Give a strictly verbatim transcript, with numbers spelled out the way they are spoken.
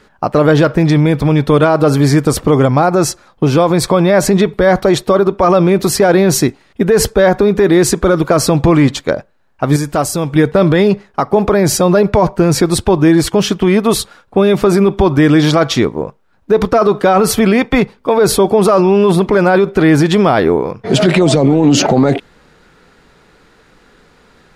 Através de atendimento monitorado às visitas programadas, os jovens conhecem de perto a história do parlamento cearense e despertam interesse pela educação política. A visitação amplia também a compreensão da importância dos poderes constituídos, com ênfase no poder legislativo. Deputado Carlos Felipe conversou com os alunos no plenário treze de maio. Eu expliquei aos alunos como é que